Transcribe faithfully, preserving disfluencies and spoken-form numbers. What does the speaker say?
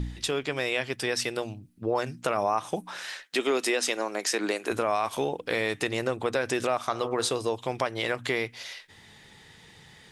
El hecho de que me digas que estoy haciendo un buen trabajo, yo creo que estoy haciendo un excelente trabajo, eh, teniendo en cuenta que estoy trabajando por esos dos compañeros que